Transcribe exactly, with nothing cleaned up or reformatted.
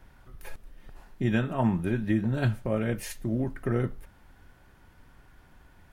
I den andre dynet var det et stort gløp.